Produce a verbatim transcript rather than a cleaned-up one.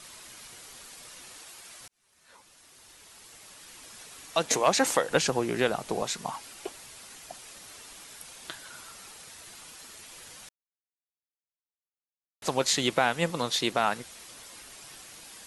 啊，主要是粉儿的时候有热量多是吗？怎么吃一半？面不能吃一半啊！你